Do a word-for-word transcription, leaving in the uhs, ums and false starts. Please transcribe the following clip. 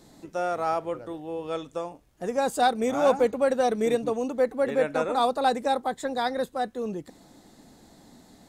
ఎంత రాబట్టుకోగలుగుతాం? అది కాదు సార్, మీరు పెట్టుబడిదారు, మీరు ఇంత ముందు పెట్టుబడి పెట్టినప్పుడు అవతల అధికార పక్షం కాంగ్రెస్ పార్టీ ఉంది.